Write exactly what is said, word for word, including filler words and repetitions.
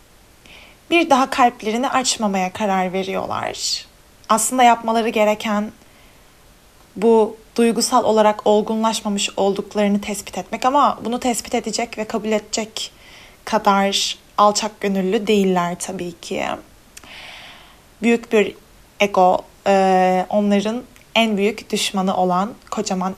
Bir daha kalplerini açmamaya karar veriyorlar. Aslında yapmaları gereken bu duygusal olarak olgunlaşmamış olduklarını tespit etmek ama bunu tespit edecek ve kabul edecek kadar alçak gönüllü değiller tabii ki. Büyük bir ego, onların en büyük düşmanı olan kocaman